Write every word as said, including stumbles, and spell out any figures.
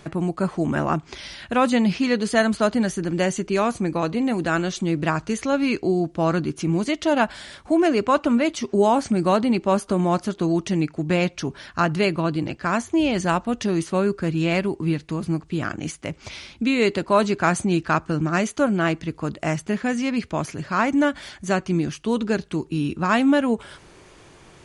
Nepomuka Humela. Rođen hiljadu sedamsto sedamdeset osme. godine u današnjoj Bratislavi u porodici muzičara, Humel je potom već u osmoj godini postao Mozartov učenik u Beču, a dve godine kasnije je započeo i svoju karijeru virtuoznog pijaniste. Bio je također kasnije i kapelmajstor, najpre kod Esterhazijevih, posle Haydna, zatim i u Štutgartu i Weimaru.